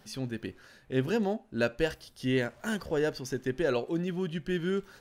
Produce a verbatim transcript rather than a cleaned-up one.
d'épée. Et vraiment, la perk qui est incroyable sur cette épée. Alors au niveau du P V E,